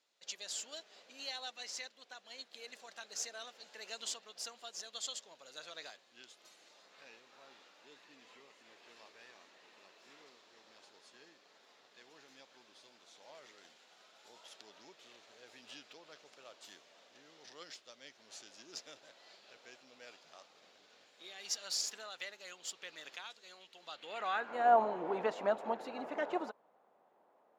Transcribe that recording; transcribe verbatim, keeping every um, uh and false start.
é sua e ela vai ser do tamanho que ele fortalecer ela, entregando sua produção, fazendo as suas compras, né, senhor Olegário? Isso. É, eu vai, desde que iniciou aqui no Tela Velha cooperativa, eu, eu me associei. Até hoje a minha produção de soja e outros produtos é vendido toda na cooperativa. E o rancho também, como você diz, é feito no mercado. E aí a Estrela Velha ganhou um supermercado, ganhou um tombador, olha, um, investimentos muito significativos.